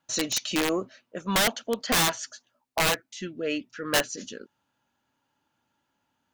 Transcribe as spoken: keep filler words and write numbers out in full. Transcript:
message queue if multiple tasks are to wait for messages.